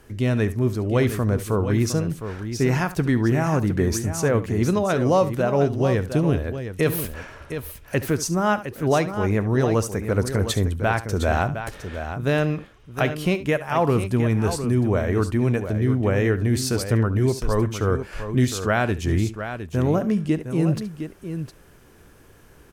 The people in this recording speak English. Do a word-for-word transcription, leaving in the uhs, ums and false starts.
Again, they've moved away Again, from it for a reason. For a reason. So you have to be reality-based and say, okay, even though I loved that old way of doing it, if if if it's not likely and realistic that it's going to change back to that, then I can't get out of doing this new way or doing it the new way or new system or new approach or new strategy. Then let me get into